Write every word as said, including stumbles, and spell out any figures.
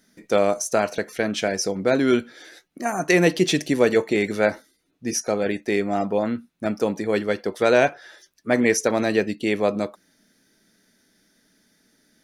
itt a Star Trek franchise-on belül. Hát én egy kicsit ki vagyok égve Discovery témában, nem tudom ti, hogy vagytok vele. Megnéztem a negyedik évadnak